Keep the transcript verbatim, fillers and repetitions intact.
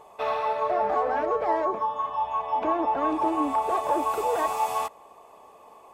Orlando, don't own things that was